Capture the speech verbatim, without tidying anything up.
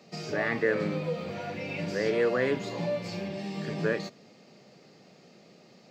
random radio waves converts